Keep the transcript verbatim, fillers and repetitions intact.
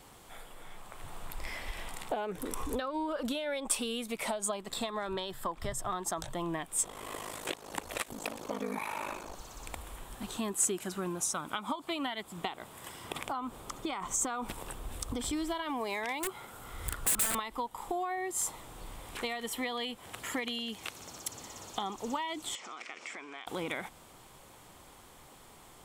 Um, no guarantees, because like the camera may focus on something that's is that better? I can't see because we're in the sun. I'm hoping that it's better. Um, yeah, so the shoes that I'm wearing are Michael Kors. They are this really pretty um, wedge. Oh, I gotta trim that later.